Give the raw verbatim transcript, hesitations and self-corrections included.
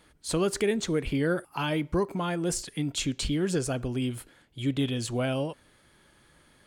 So let's get into it here. I broke my list into tiers, as I believe you did as well.